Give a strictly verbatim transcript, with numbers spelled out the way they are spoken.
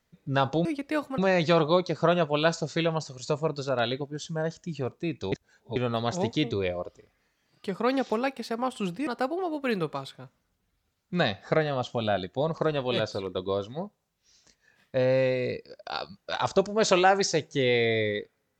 Να πούμε, γιατί έχουμε Γιώργο και χρόνια πολλά στο φίλο μας τον Χριστόφορο τον Ζαραλίκο, ο οποίος σήμερα έχει τη γιορτή του, την ονομαστική oh. του εόρτη. Και χρόνια πολλά και σε εμάς τους δύο, να τα πούμε από πριν το Πάσχα. Ναι, χρόνια μας πολλά λοιπόν, χρόνια πολλά Έτσι. σε όλο τον κόσμο. Ε, αυτό που μεσολάβησε και